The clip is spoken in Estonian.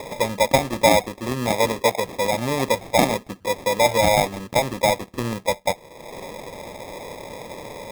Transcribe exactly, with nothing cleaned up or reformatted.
on ka kandidaadid linnavolikogusse ja muudesse ametitesse lähiajal ning kandidaadid kinnitatakse.